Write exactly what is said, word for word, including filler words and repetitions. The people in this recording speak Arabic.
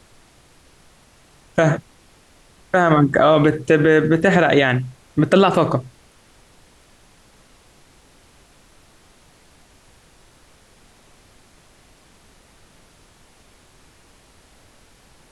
فاهم. فاهمك، اه بت... ب- بتحرق يعني، بتطلع طاقة.